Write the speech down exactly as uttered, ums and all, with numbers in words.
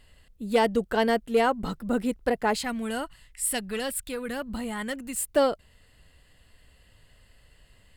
या दुकानातल्या भगभगीत प्रकाशामुळं सगळंच केवढं भयानक दिसतं.